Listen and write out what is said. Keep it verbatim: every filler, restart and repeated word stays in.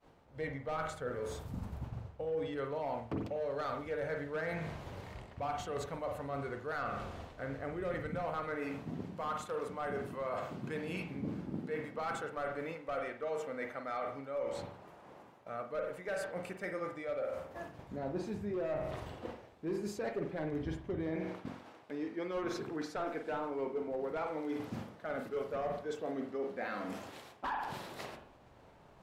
baby box turtles all year long, all around. We get a heavy rain, box turtles come up from under the ground. And, and we don't even know how many box turtles might have uh, been eaten. Baby box turtles might have been eaten by the adults when they come out, who knows. Uh, but if you guys want to take a look at the other. Now this is the uh, this is the second pen we just put in. And you, you'll notice that we sunk it down a little bit more. Where that one we kind of built up, this one we built down.